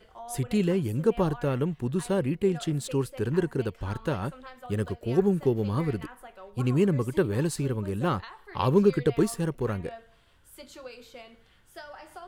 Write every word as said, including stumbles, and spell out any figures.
சிட்டில எங்க பார்த்தாலும் புதுசா ரீடெயில் செயின் ஸ்டோர்ஸ் திறந்திருக்கிறத பார்த்தா எனக்கு கோபம் கோபமா வருது. இனிமே நம்மகிட்ட வேலை செய்றவங்க எல்லாம் அவங்க கிட்ட போய் சேரப் போறாங்க.